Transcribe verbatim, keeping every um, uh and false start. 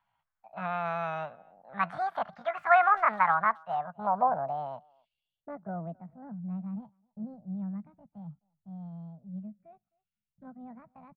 うーん、ま、人生って結局そういうもんなんだろうなって僕も思うので、ま、こういったその流れに身を任せて、ええ、ゆるく目標があったら